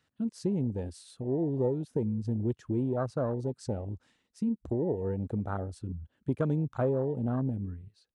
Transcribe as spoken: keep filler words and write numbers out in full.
And seeing this, all those things in which we ourselves excel seem poor in comparison, becoming pale in our memories.